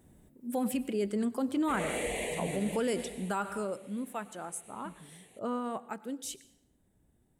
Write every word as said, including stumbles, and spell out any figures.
vom fi prieteni în continuare sau vom colegi. Dacă nu faci asta, atunci